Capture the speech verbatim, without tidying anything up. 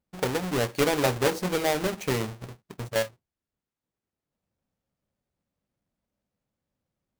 Colombia, que eran las doce de la noche. O sea,